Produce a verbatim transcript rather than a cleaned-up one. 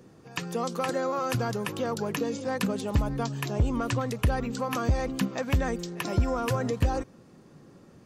Talk all they want, I don't care what they say, cause your matter. Now him I con the carry for my head every night. Now you I want the carry.